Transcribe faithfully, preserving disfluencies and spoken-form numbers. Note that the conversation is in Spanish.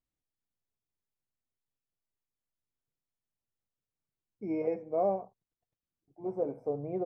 Y es, ¿no? Incluso el sonido